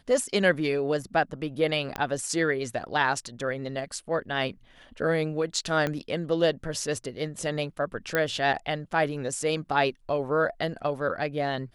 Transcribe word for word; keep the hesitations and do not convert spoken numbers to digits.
This interview was but the beginning of a series that lasted during the next fortnight, during which time the invalid persisted in sending for Patricia and fighting the same fight over and over again.